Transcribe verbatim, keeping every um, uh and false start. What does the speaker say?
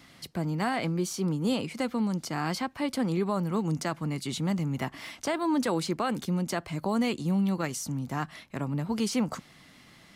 게시판이나 엠비씨 미니 휴대폰 문자 샵 팔공공일 번으로 문자 보내주시면 됩니다. 짧은 문자 오십 원, 긴 문자 백 원의 이용료가 있습니다. 여러분의 호기심